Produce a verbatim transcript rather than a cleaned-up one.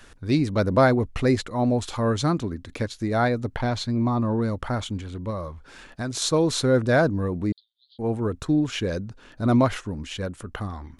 These, by the by, were placed almost horizontally to catch the eye of the passing monorail passengers above, and so served admirably over a tool shed and a mushroom shed for Tom.